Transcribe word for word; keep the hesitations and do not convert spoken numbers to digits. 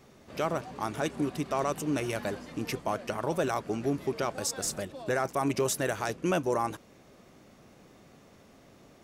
Ճառը անհայտ նյութի տարածումն է եղել, ինչի պատճառով էլ ակումբում խուճապ է սկսվել։ Լրատվամիջոցները հայտնում են, որ